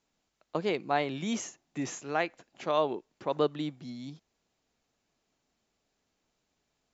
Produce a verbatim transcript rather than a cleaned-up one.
Okay, my least disliked chore would probably be